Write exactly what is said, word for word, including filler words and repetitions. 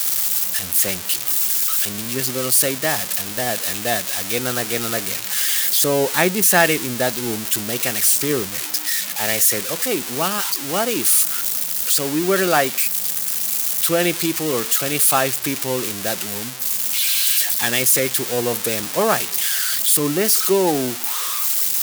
and thank you. And you're just gonna say that and that and that again and again and again. So I decided in that room to make an experiment, and I said, okay, what what if? So we were like twenty people or twenty-five people in that room, and I said to all of them, all right, so let's go